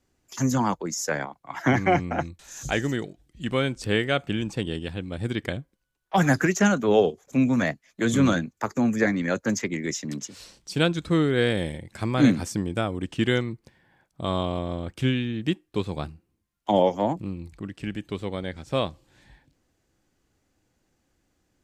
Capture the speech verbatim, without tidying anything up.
찬성하고 있어요. 음, 아 그러면 이번엔 제가 빌린 책 얘기할 말 해드릴까요? 어, 나 그렇지 않아도 궁금해. 요즘은 음. 박동원 부장님이 어떤 책 읽으시는지. 지난주 토요일에 간만에 음. 갔습니다. 우리 기름 어, 길빛 도서관. 어허. 음, 우리 길빛 도서관에 가서